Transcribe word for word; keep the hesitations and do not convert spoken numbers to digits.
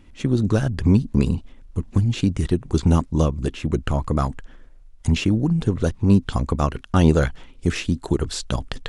She was glad to meet me, but when she did, it was not love that she would talk about, and she wouldn't have let me talk about it either if she could have stopped it.